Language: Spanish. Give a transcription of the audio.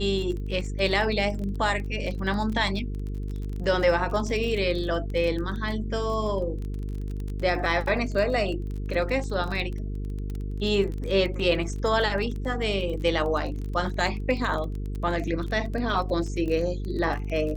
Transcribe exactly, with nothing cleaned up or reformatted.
y es, el Ávila es un parque, es una montaña donde vas a conseguir el hotel más alto de acá de Venezuela y creo que de Sudamérica. Y eh, tienes toda la vista de, de La Guaira. Cuando está despejado, cuando el clima está despejado, consigues la, eh,